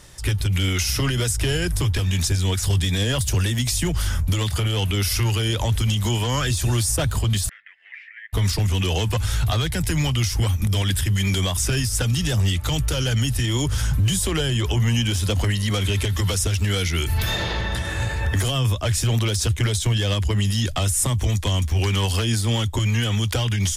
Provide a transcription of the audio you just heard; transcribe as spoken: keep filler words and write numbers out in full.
De Cholet-Basket au terme d'une saison extraordinaire, sur l'éviction de l'entraîneur de Choré, Anthony Gauvin, et sur le sacre du comme champion d'Europe, avec un témoin de choix dans les tribunes de Marseille samedi dernier. Quant à la météo, du soleil au menu de cet après-midi malgré quelques passages nuageux. Grave accident de la circulation hier après-midi à Saint-Pompin. Pour une raison inconnue, un motard d'une